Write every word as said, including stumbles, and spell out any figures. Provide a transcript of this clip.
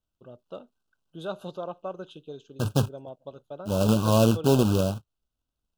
Murat'ta. Güzel fotoğraflar da çekeriz şöyle Instagram'a atmadık falan. Yani harika olur ya.